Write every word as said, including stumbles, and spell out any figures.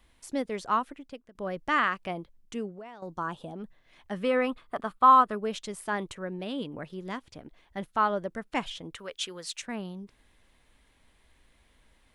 Smithers offered to take the boy back and do well by him, averring that the father wished his son to remain where he left him and follow the profession to which he was trained.